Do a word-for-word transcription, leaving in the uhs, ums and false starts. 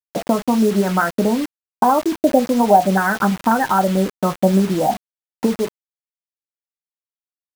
social media marketing, I'll be presenting a webinar on how to automate social media. Visit